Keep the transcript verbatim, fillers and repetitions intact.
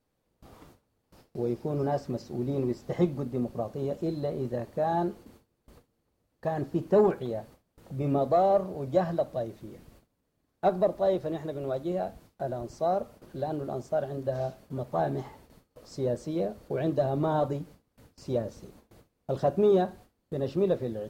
ويكونوا ناس مسؤولين ويستحقوا الديمقراطية إلا إذا كان كان في توعية بمضار وجهل الطائفية. أكبر طائفة نحن بنواجهها الأنصار، لأن الأنصار عندها مطامح سياسية وعندها ماضي سياسي. الختمية بنشملها في